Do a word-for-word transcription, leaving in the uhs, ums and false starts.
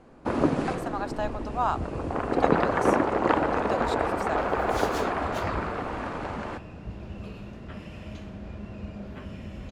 神様がしたいことは人々です。人々が祝福される。